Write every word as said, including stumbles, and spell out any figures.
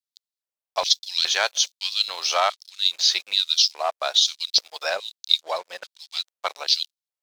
Els col·legiats poden usar una insígnia de solapa segons model igualment aprovat per la Junta.